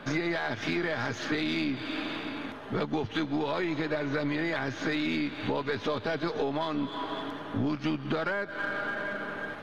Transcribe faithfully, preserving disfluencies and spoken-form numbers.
قضیه اخیر هسته‌ای و گفتگوهایی که در زمینه هسته‌ای با وساطت عمان وجود دارد